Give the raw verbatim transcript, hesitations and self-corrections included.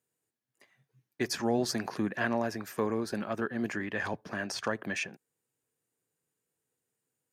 Its roles include analyzing photos and other imagery to help plan strike missions.